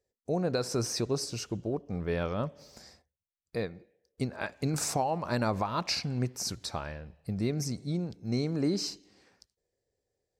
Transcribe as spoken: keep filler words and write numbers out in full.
ohne dass das juristisch geboten wäre, in, in Form einer Watschen mitzuteilen, indem sie ihn nämlich